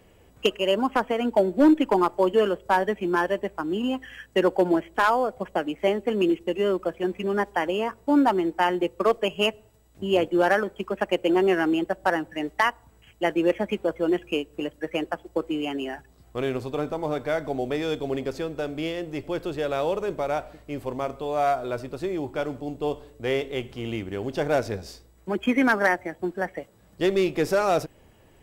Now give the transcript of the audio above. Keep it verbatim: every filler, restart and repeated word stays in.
que queremos hacer en conjunto y con apoyo de los padres y madres de familia, pero como Estado costarricense, el Ministerio de Educación tiene una tarea fundamental de proteger y ayudar a los chicos a que tengan herramientas para enfrentar las diversas situaciones que, que les presenta su cotidianidad. Bueno, y nosotros estamos acá como medio de comunicación también dispuestos y a la orden para informar toda la situación y buscar un punto de equilibrio. Muchas gracias. Muchísimas gracias, un placer. Jamie Quesada.